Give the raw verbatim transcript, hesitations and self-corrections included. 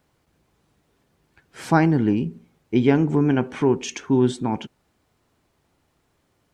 Finally, a young woman approached who was not